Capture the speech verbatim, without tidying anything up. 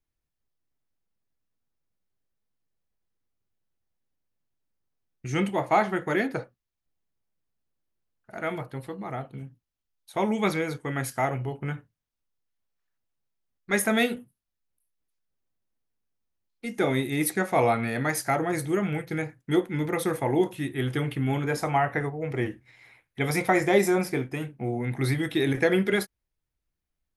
Junto com a faixa foi quarenta? Caramba, então foi barato, né? Só luvas mesmo, foi mais caro um pouco, né? Mas também, então, é é isso que eu ia falar, né? É mais caro, mas dura muito, né? Meu, meu professor falou que ele tem um kimono dessa marca que eu comprei. Ele falou assim que faz dez anos que ele tem. O, inclusive, o que ele até me emprestou.